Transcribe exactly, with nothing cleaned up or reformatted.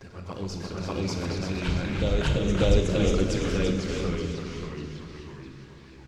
Man war aus, man war aus, man war aus,